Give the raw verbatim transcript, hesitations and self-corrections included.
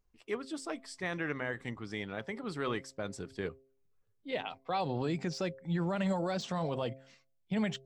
it was just like standard American cuisine, and I think it was really expensive too. Yeah, probably, because like you're running a restaurant with like, you know how much